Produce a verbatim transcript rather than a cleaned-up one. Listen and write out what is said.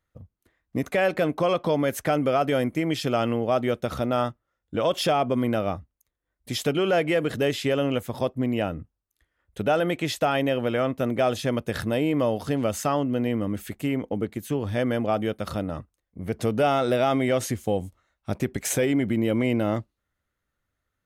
נתקהל כאן כל הקומץ, כאן ברדיו האינטימי שלנו, רדיו התחנה, לעוד שעה במנהרה. תשתדלו להגיע בכדי שיהיה לנו לפחות מניין. תודה למיקי שטיינר וליונתן גל שם הטכנאים, האורחים והסאונדמנים, המפיקים, או בקיצור הם הם רדיו התחנה. ותודה לרמי יוסיפוב, הטיפקסאי מבנימינה,